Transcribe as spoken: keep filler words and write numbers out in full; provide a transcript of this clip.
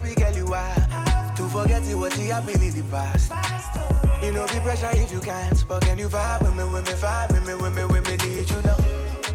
We get you out to forget what you have been in the past. You know the pressure if you can't, but can you vibe with me, with me, vibe with me, with me, with me, need you now.